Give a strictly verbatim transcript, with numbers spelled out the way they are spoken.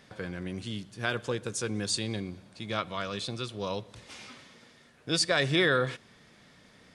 I mean, he had a plate that said missing, and he got violations as well. This guy here,